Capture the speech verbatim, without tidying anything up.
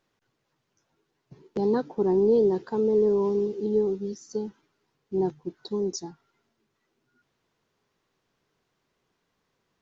yanakoranye na Chameleone iyo bise ‘Nakutunza’